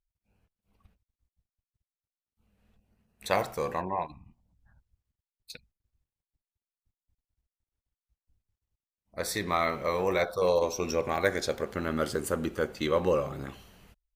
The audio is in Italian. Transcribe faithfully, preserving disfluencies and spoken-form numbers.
Certo, no, no. Cioè, eh sì, ma avevo letto sul giornale che c'è proprio un'emergenza abitativa a Bologna.